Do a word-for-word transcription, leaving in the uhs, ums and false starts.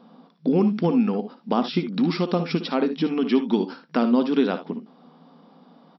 কোন পণ্য বার্ষিক দুই শতাংশ ছাড়ের জন্য যোগ্য তা নজরে রাখুন।